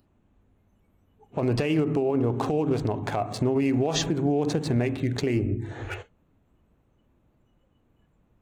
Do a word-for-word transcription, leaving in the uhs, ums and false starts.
On the day you were born, your cord was not cut, nor were you washed with water to make you clean.